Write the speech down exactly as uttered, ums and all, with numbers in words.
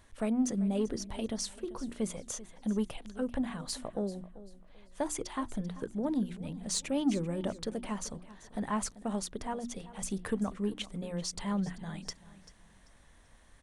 Friends and neighbours paid us frequent visits, and we kept open house for all. Thus it happened that one evening a stranger rode up to the castle and asked for hospitality, as he could not reach the nearest town that night.